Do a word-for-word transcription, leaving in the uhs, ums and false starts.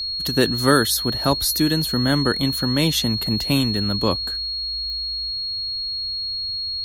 that verse would help students remember information contained in the book.